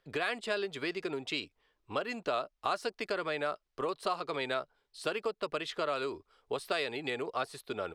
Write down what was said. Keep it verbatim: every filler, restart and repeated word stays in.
Grand challenge వేదిక నుంచి మరింత ఆసక్తికరమైన, ప్రోత్సాహకమైన, సరికొత్త పరిష్కారాలు వస్తాయని నేను ఆశిస్తున్నాను.